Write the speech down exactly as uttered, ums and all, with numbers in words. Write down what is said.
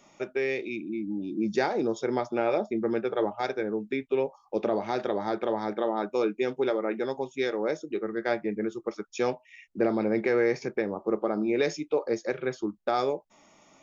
Y, y, y ya, y no ser más nada, simplemente trabajar, tener un título, o trabajar, trabajar, trabajar, trabajar todo el tiempo, y la verdad yo no considero eso. Yo creo que cada quien tiene su percepción de la manera en que ve este tema, pero para mí el éxito es el resultado